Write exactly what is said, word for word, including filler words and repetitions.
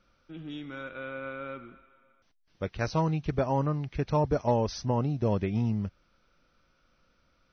مآب. و کسانی که به آنان کتاب آسمانی داده ایم